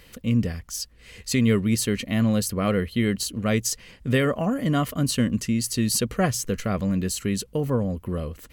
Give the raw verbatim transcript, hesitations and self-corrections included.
index. Senior research analyst Wouter Geerts writes, there are enough uncertainties to suppress the travel industry's overall growth.